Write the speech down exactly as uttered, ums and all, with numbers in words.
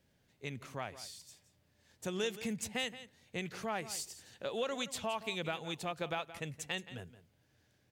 in Christ, to live content in Christ. What are we talking about when we talk about contentment?